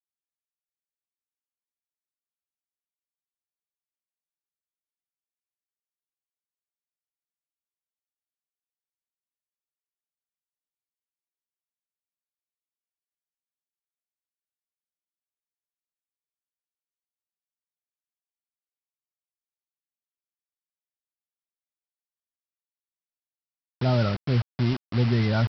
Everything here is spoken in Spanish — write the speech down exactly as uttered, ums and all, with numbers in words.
La verdad que sí, les llegué a